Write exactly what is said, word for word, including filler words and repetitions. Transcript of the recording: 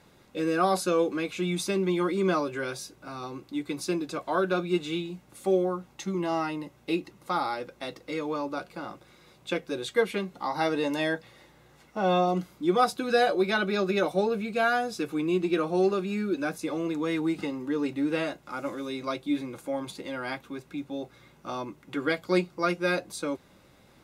And then also, make sure you send me your email address. Um, you can send it to r w g four two nine eight five at A O L dot com. Check the description. I'll have it in there. Um, you must do that. We got to be able to get a hold of you guys. If we need to get a hold of you, and that's the only way we can really do that. I don't really like using the forums to interact with people um, directly like that. So